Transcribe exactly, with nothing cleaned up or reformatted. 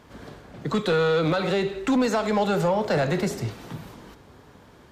Écoute, euh, malgré tous mes arguments de vente, elle a détesté.